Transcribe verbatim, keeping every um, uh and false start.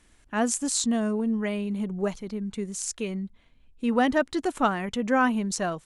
As the snow and rain had wetted him to the skin, he went up to the fire to dry himself,